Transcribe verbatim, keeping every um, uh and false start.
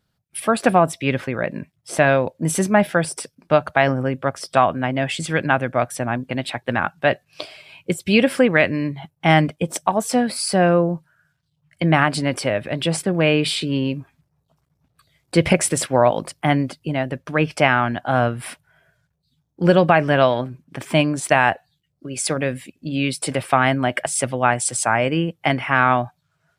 First of all, it's beautifully written. So this is my first book by Lily Brooks Dalton. I know she's written other books and I'm going to check them out, but it's beautifully written. And it's also so imaginative, and just the way she depicts this world and, you know, the breakdown of little by little, the things that we sort of use to define like a civilized society, and how